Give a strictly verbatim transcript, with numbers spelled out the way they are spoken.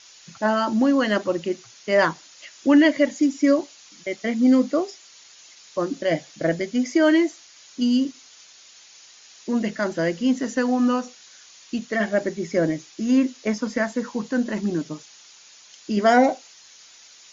Está muy buena porque te da un ejercicio de tres minutos con tres repeticiones y un descanso de quince segundos y tres repeticiones. Y eso se hace justo en tres minutos. Y va